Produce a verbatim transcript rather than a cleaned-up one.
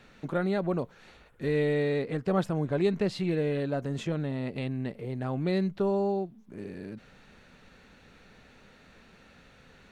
Ucrania, bueno, eh, el tema está muy caliente, sigue la tensión en, en aumento. Eh,